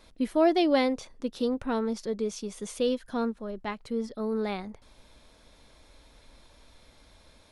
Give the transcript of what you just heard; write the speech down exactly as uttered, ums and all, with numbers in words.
Before they went, the king promised Odysseus a safe convoy back to his own land.